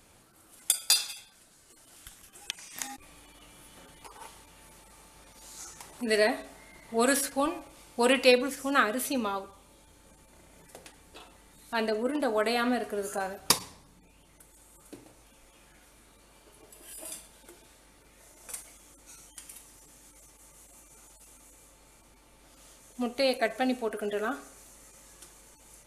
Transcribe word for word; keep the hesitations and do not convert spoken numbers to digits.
இதில் ஒரு ஸ்பூன் ஒரு டேபிள் ஸ்பூன் அரிசி மாவு, அந்த உருண்டை உடையாமல் இருக்கிறதுக்காக. முட்டையை கட் பண்ணி போட்டுக்கிட்டுலாம்.